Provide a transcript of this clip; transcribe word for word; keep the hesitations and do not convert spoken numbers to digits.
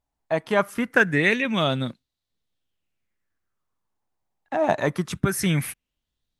É que a fita dele, mano, é, é que tipo assim.